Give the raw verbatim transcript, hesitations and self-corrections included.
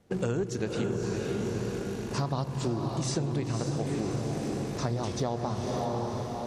儿子的题目，他把主一生对他的托付，他要交棒。